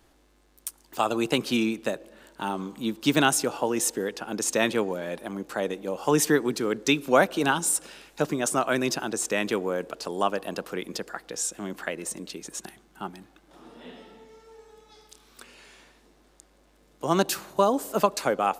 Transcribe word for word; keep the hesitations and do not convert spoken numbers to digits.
Father, we thank you that um, you've given us your Holy Spirit to understand your word, and we pray that your Holy Spirit will do a deep work in us, helping us not only to understand your word, but to love it and to put it into practice. And we pray this in Jesus' name. Amen. Well, on the twelfth of October,